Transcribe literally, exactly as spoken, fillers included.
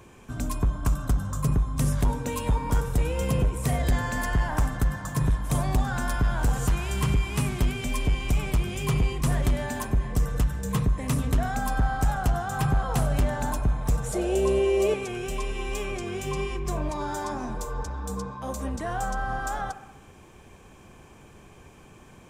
Open up.